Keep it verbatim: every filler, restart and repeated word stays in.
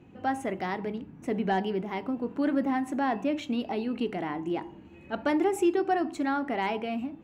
भाजपा सरकार बनी। सभी बागी विधायकों को पूर्व विधानसभा अध्यक्ष ने अयोग्य करार दिया। अब पंद्रह सीटों पर उपचुनाव कराए गए हैं।